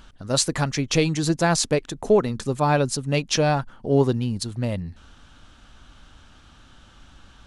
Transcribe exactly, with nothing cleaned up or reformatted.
and thus the country changes its aspect according to the violence of nature or the needs of men.